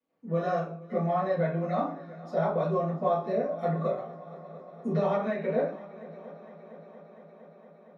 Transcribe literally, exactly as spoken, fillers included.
වල ප්‍රමාණය වැඩි වුණා සහ බදු අනුපාතය අඩු කරා. උදාහරණයකට